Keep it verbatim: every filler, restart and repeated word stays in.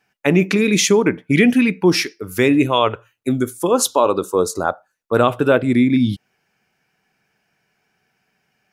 And he clearly showed it. He didn't really push very hard in the first part of the first lap, but after that, he really